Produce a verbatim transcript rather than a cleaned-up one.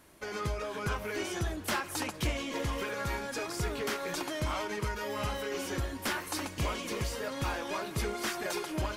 I feel intoxicated. Feeling intoxicated. I don't even know where I'm facing. One two step, I one two step, one